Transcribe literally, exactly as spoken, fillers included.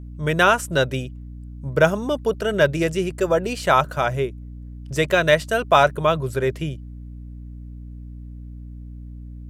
मिनास नदी ब्रहमपुत्र नदीअ जी हिक वॾी शाख़ आहे जेका नेशनल पार्क मां गुज़िरे थी।